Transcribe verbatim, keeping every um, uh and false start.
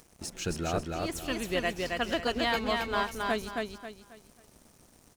sprzed lat. Jest czym wybierać. Każdego dnia można chodzić.